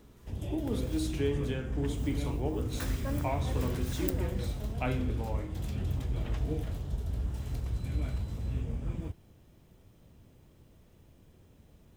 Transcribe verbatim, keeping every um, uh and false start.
Who was this stranger who speaks of wobbles? Asked one of the chieftains, eyeing the boy.